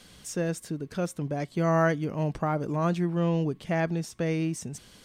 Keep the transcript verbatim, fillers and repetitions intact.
Access to the custom backyard, your own private laundry room with cabinet space and